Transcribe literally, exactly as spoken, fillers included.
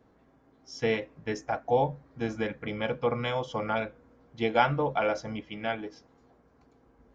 Se destacó desde el primer torneo zonal, llegando a las semifinales.